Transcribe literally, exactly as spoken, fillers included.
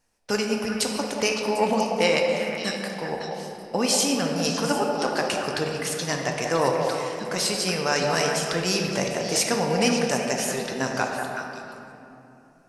鶏肉にちょこっと抵抗を持って、なんかこう、美味しいのに、子供とか結構鶏肉好きなんだけど、なんか主人はいまいち鶏みたいだって、しかも胸肉だったりするとなんか、